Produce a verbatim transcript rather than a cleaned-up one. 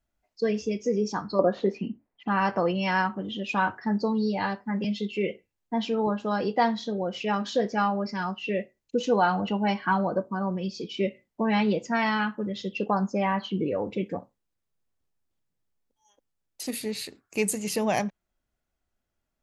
做一些自己想做的事情，刷抖音啊，或者是刷看综艺啊，看电视剧。但是如果说一旦是我需要社交，我想要去出去玩，我就会喊我的朋友们一起去公园野餐啊，或者是去逛街啊，去旅游这种。确实是给自己生活安排。